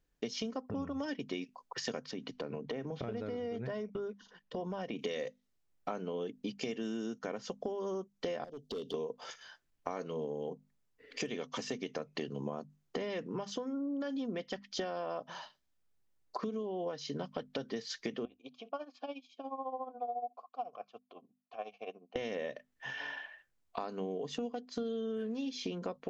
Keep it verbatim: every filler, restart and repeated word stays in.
でシンガポール周りで一国癖がついてたので、うん、もうそれでだいぶ遠回りであの行けるから、そこである程度あの距離が稼げたっていうのもあって、まあ、そんなにめちゃくちゃ苦労はしなかったですけど、一番最初の区間がちょっと大変で、あのお正月にシンガポ